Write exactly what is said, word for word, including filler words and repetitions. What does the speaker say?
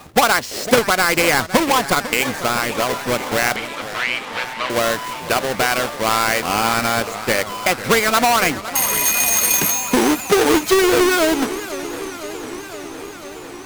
What a stupid idea! Who wants a king size oat foot crab? Works, double batter fries on a stick. At three in the morning. Oh boy, J M!